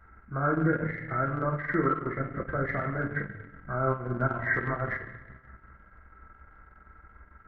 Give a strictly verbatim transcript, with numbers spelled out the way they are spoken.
Mind this, I'm not sure it was at the place I mentioned. I only now surmise it.